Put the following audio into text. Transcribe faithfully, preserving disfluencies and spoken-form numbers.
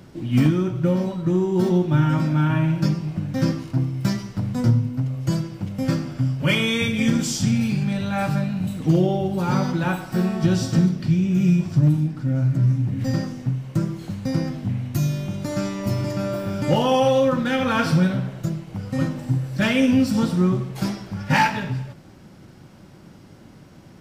You don't know my mind. When you see me laughing, oh, I'm laughing just to keep from crying. Oh, remember last winter when things was rough.